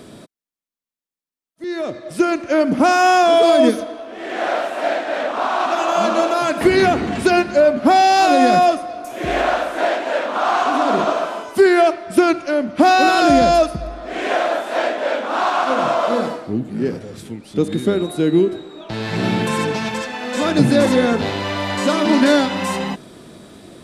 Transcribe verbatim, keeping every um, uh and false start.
Wir sind im Haus! Wir sind im Haus! Nein, nein, nein, wir sind im Haus! Wir sind im Haus! Wir sind im Haus! Oh, yeah. Das funktioniert. Das gefällt uns sehr gut. Meine sehr geehrten Damen und Herren,